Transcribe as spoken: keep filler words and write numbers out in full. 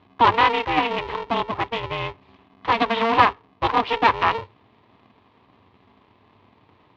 ก่อนหน้านี้แค่เห็นทำตัวปกติดีใครจะไปรู้ล่ะว่าเขาคิดแบบนั้น